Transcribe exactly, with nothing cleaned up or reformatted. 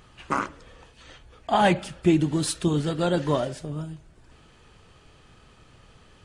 Ai, que peido gostoso. Agora goza, vai.